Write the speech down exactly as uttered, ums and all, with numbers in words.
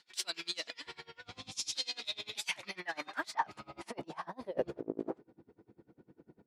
von mir. Einen neuen Wasch ab für die Haare.